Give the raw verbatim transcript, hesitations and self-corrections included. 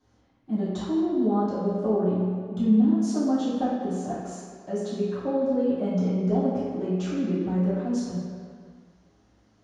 and a total want of authority do not so much affect the sex as to be coldly and indelicately treated by their husband.